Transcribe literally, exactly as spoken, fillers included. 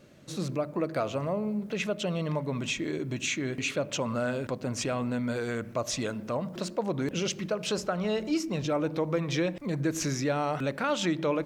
Z braku lekarza, no, te świadczenia nie mogą być, być świadczone potencjalnym pacjentom. To spowoduje, że szpital przestanie istnieć, ale to będzie decyzja lekarzy i to